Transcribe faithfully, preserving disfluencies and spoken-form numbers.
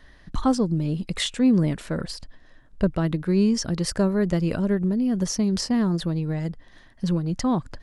puzzled me extremely at first, but by degrees I discovered that he uttered many of the same sounds when he read as when he talked.